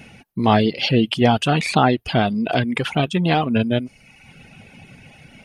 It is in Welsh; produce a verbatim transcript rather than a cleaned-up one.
Mae heigiadau llau pen yn gyffredin iawn yn yn